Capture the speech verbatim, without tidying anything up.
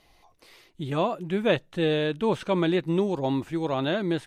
Ja, du vet, da skal vi litt nord om fjordene. Vi